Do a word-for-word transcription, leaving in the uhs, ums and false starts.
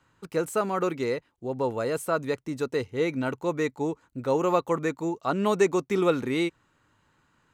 ಕೆಲ್ಸ ಮಾಡೋರ್ಗೆ ಒಬ್ಬ ವಯಸ್ಸಾದ್ ವ್ಯಕ್ತಿ ಜೊತೆ ಹೇಗ್ ನಡ್ಕೋಬೇಕು, ಗೌರವ ಕೊಡ್ಬೇಕು ಅನ್ನೋದೇ ಗೊತ್ತಿಲ್ವಲ್ರೀ!